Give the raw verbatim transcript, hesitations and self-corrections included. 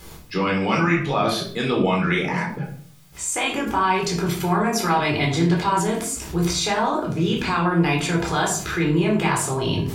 Join Wondery Plus in the Wondery app. Say goodbye to performance-robbing engine deposits with Shell V-Power Nitro Plus Premium Gasoline.